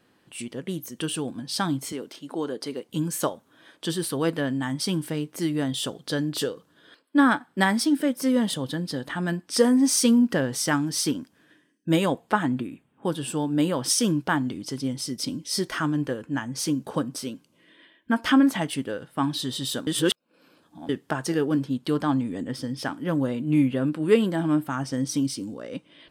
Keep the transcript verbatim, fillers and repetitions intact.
举的例子就是我们上一次有提过的这个 incel， 就是所谓的男性非自愿守贞者。那男性非自愿守贞者，他们真心的相信没有伴侣或者说没有性伴侣这件事情是他们的男性困境。那他们采取的方式是什么？就是把这个问题丢到女人的身上，认为女人不愿意跟他们发生性行为，